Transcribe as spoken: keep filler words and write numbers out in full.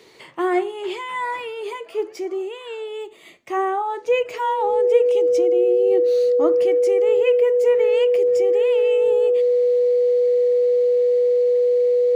आई है आई है खिचड़ी, खाओ जी खाओ जी खिचड़ी, ओ खिचड़ी खिचड़ी खिचड़ी।